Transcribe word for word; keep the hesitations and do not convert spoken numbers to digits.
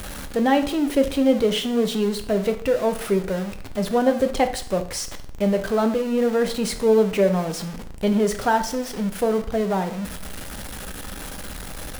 The nineteen fifteen edition was used by Victor O. Freeburg as one of the textbooks in the Columbia University School of Journalism in his classes in photoplay writing.